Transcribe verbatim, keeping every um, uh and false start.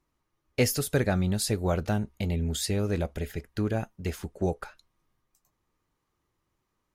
Estos pergaminos se guardan en el Museo de la Prefectura de Fukuoka.